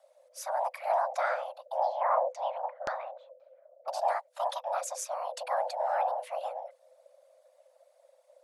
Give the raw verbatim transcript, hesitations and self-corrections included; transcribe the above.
So when the colonel died in the year I was leaving college, I did not think it necessary to go into mourning for him.